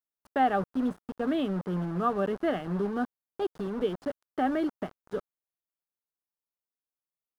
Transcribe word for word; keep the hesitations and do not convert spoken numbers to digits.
spera ottimisticamente in un nuovo referendum e chi invece teme il peggio.